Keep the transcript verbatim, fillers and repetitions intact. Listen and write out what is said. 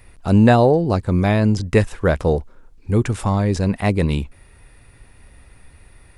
A knell, like a man's death rattle, notifies an agony.